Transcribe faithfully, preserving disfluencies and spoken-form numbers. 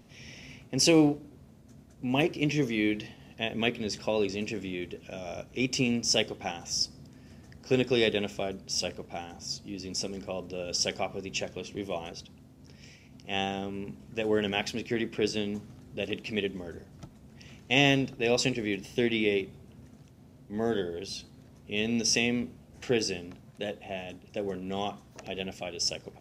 And so Mike interviewed, uh, Mike and his colleagues interviewed uh, eighteen psychopaths, clinically identified psychopaths, using something called the Psychopathy Checklist Revised, um, that were in a maximum security prison that had committed murder. And they also interviewed thirty-eight murderers in the same prison that had that were not identified as psychopaths.